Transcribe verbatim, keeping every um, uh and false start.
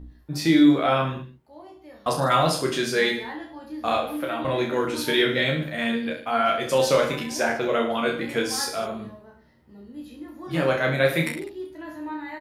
To um, Miles Morales, which is a uh, phenomenally gorgeous video game, and uh, it's also I think exactly what I wanted because um, yeah, like I mean I think